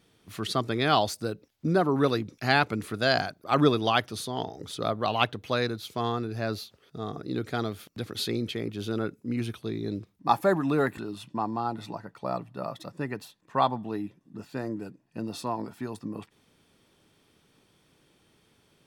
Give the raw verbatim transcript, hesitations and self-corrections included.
for something else that never really happened for that. I really like the song, so I, I like to play it. It's fun. It has, uh, you know, kind of different scene changes in it musically. And my favorite lyric is, "My mind is like a cloud of dust." I think it's probably the thing that in the song that feels the most